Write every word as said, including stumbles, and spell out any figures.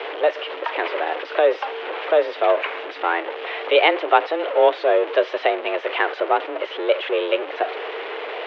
Let's, let's cancel that. Let's close, close this vault. It's fine. The enter button also does the same thing as the cancel button. It's literally linked up